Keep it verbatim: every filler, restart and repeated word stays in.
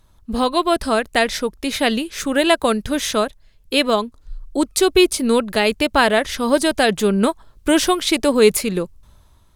ভগবথর তার শক্তিশালী সুরেলা কণ্ঠস্বর এবং উচ্চ পিচ নোট গাইতে পারার সহজতার জন্য প্রশংসিত হয়েছিল।